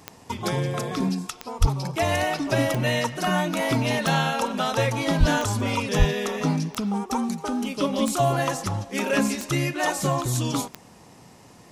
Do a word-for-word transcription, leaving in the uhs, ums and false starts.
Que penetran en el alma de quien las mire, y como soles irresistibles son sus